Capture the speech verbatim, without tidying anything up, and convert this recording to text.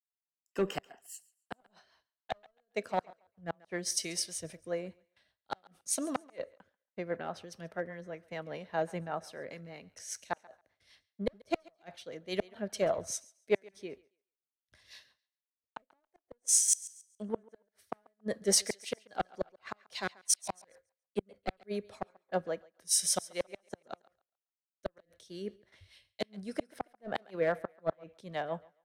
Go Cats. I love that they call mousers too specifically. Um, some of my favorite mousers, my partner's like family has a mouser, a Manx cat. No tail, actually. They don't have tails. Very cute. I thought that this was a fun description of like how cats are in every part of like the society of the Red Keep, and you can find them anywhere from like you know